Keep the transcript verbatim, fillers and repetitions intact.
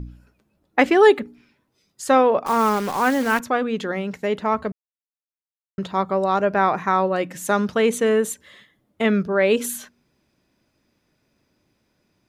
I feel like so um on And That's Why We Drink, they talk about talk a lot about how like some places embrace